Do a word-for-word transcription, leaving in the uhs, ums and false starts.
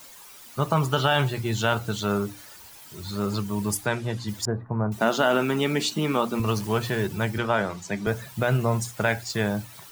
No tam zdarzają się jakieś żarty, że, że żeby udostępniać i pisać komentarze, ale my nie myślimy o tym rozgłosie nagrywając, jakby będąc w trakcie